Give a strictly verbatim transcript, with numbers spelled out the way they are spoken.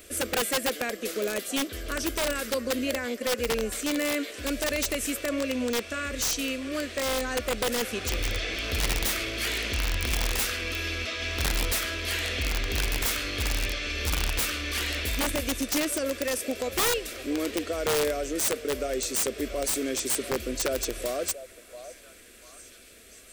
Să preseze pe articulații, ajută la dobândirea încrederii în sine, întărește sistemul imunitar și multe alte beneficii. Este dificil să lucrezi cu copii? În momentul în care ajungi să predai și să pui pasiune și suflet în ceea ce faci,